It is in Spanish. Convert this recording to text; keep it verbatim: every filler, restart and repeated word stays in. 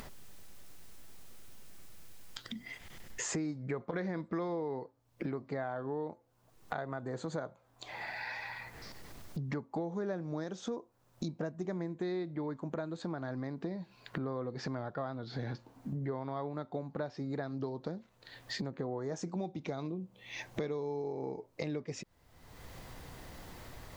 Sí, yo por ejemplo, lo que hago, además de eso, o sea, yo cojo el almuerzo y prácticamente yo voy comprando semanalmente lo, lo que se me va acabando. O sea, yo no hago una compra así grandota, sino que voy así como picando, pero en lo que sí